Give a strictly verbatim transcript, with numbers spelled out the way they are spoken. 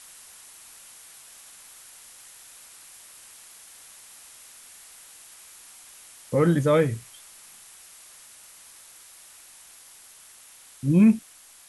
قول لي طيب. مم؟